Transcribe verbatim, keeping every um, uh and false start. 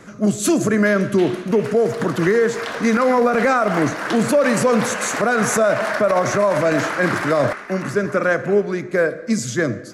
o sofrimento do povo português e não alargarmos os horizontes de esperança para os jovens em Portugal. Um Presidente da República exigente.